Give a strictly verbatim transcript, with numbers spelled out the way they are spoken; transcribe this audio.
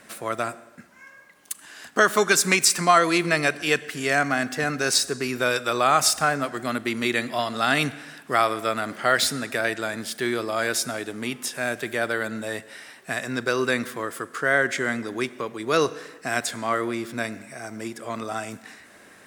for that. Prayer Focus meets tomorrow evening at eight p.m. I intend this to be the, the last time that we're going to be meeting online rather than in person. The guidelines do allow us now to meet uh, together in the uh, in the building for, for prayer during the week, but we will uh, tomorrow evening uh, meet online.